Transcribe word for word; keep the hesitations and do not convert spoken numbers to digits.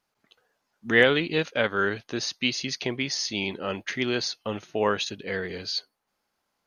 Rarely if ever this species can be seen on treeless unforested areas.